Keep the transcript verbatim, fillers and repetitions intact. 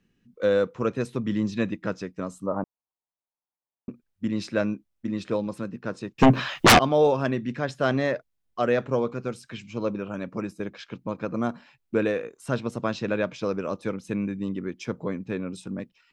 Eee, protesto bilincine dikkat çektin aslında. Hani bilinçlen bilinçli olmasına dikkat çektin. Ya ama o hani birkaç tane araya provokatör sıkışmış olabilir. Hani polisleri kışkırtmak adına böyle saçma sapan şeyler yapmış olabilir. Atıyorum senin dediğin gibi çöp konteyneri sürmek.